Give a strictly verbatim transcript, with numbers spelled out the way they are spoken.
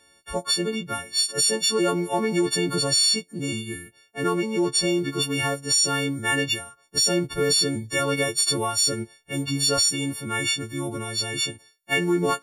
Proximity based. Essentially, I'm, I'm in your team because I sit near you, and I'm in your team because we have the same manager. The same person delegates to us and, and gives us the information of the organisation. And we might